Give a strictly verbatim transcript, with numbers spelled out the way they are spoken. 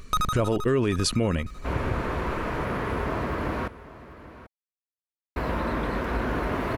Travel early this morning.